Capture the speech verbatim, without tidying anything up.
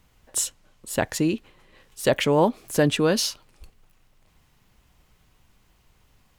It's sexy, sexual, sensuous.